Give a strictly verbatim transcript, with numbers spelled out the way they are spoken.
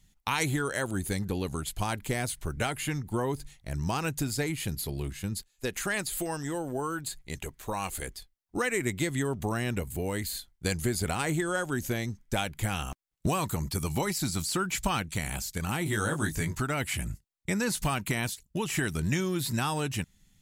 I Hear Everything delivers podcast production, growth, and monetization solutions that transform your words into profit. Ready to give your brand a voice? Then visit I hear everything dot com. Welcome to the Voices of Search podcast, an I Hear Everything production. In this podcast, we'll share the news, knowledge, and